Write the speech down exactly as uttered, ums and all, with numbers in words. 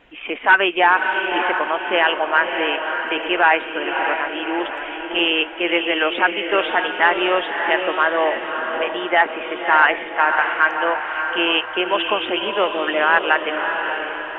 y se sabe ya y se conoce algo más de, de qué va esto del coronavirus, que, que desde los ámbitos sanitarios se han tomado medidas y se está, se está atajando, que, que hemos conseguido doblegar la tendencia